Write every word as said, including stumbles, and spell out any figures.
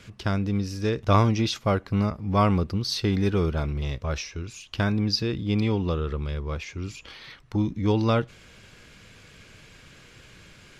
kendimizde daha önce hiç farkına varmadığımız şeyleri öğrenmeye başlıyoruz. Kendimize yeni yollar aramaya başlıyoruz. Bu yollar